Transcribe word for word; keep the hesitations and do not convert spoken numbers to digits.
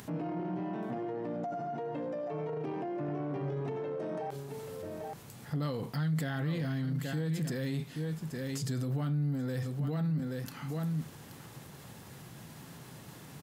Hello, I'm Gary. Hello, I'm, I'm Gary. Here today, I'm here today to do the one milli, the one, one milli, one.